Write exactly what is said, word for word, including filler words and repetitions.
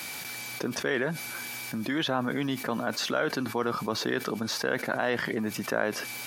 Ten tweede, een duurzame unie kan uitsluitend worden gebaseerd op een sterke eigen identiteit.